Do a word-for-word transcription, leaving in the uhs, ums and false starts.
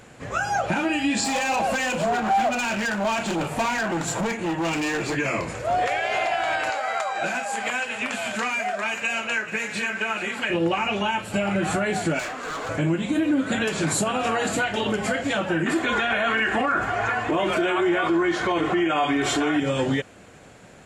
How many of you Seattle fans remember coming out here and watching the Fireman's Quickie run years ago? Yeah! That's the guy that used to drive it right down there, Big Jim Dunn. He's made a lot of laps down this racetrack. And when you get into a condition, sun on the racetrack a little bit tricky out there, he's a good guy to have in your corner. Well, today we have the race car to beat, obviously. Uh, we